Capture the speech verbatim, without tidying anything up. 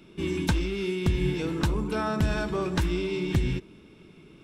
Eu nunca me envolvi.